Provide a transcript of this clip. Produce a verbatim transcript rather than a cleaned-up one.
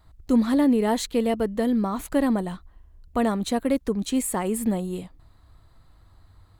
तुम्हाला निराश केल्याबद्दल माफ करा मला, पण आमच्याकडे तुमची साईझ नाहीये.